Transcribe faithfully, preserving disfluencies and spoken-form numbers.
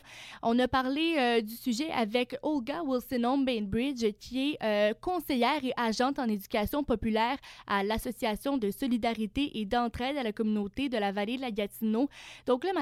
On a parlé euh, du sujet avec Olga Wilson-Bainbridge, qui est euh, conseillère et agente en éducation populaire à l'Association de solidarité et d'entraide à la communauté de la vallée de la Gatineau. Donc là,